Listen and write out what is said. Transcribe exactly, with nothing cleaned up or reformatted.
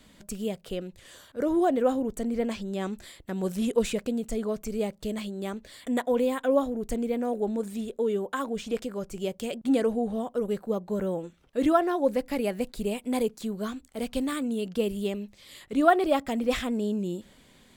gĩake. Rũhuho nĩ rwahurutanire na hinya na mũthii ũcio akĩnyita igoti rĩake na hinya, na ũrĩa rwahurutanire noguo mũthii ũyũ agucirie kĩgoti gĩake nginya rũhuho rũgĩkua ngoro. Riũa no gũtheka rĩathekire na rĩkiuga reke naniĩ ngerie. Riũa nĩ rĩakanire hanini